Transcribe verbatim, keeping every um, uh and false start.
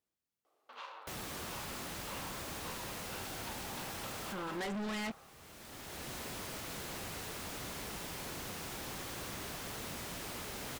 Ah, mas não é...